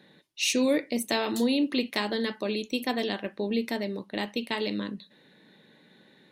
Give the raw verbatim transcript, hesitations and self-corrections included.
Schur estaba muy implicado en la política de la República Democrática Alemana.